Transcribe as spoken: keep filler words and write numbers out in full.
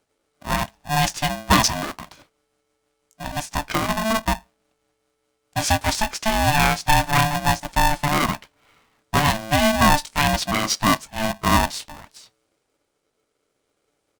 Austin resonated. It was the kid of a ripper. You see, for sixteen years, Steve Raymond was the Philly fanatic, one of the most famous mascots in all sports.